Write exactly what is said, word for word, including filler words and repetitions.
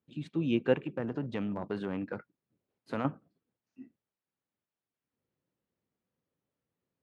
चीज तू ये कर कि पहले तो जिम वापस ज्वाइन कर। सुना?